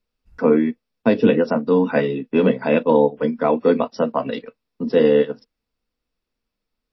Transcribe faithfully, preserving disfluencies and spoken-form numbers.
佢批出嚟嗰陣都係表明係一個永久居民身份嚟嘅，即係